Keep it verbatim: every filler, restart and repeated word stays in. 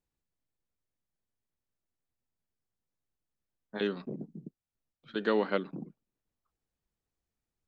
ايوه، في جو حلو.